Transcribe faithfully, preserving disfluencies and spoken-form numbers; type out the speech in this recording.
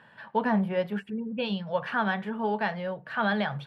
我感觉就是那部电影，我看完之后，我感觉我看完两天